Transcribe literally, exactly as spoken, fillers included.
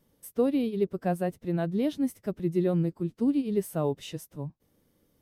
истории или показать принадлежность к определенной культуре или сообществу.